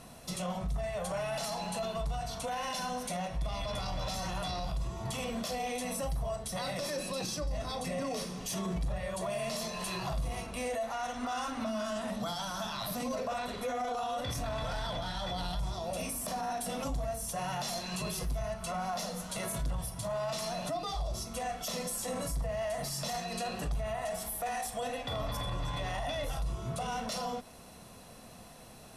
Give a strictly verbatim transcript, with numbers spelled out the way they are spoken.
You don't play around, cover much ground. Got baba baba baba. Getting paid is a forte. After this, let's show them how we do it. True play away. I can't get her out of my mind. Wow. I think about the girl all the time. Wow, wow, wow. East side to the west side. Push a fat rise, it's no surprise. Come on. She got tricks in the stash, stacking up the cash fast when it comes to the gas. Hey. Bye, no.